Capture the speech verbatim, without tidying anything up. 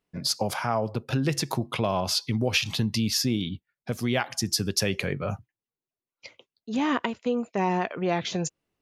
of how the political class in Washington, D C have reacted to the takeover? Yeah, I think that reactions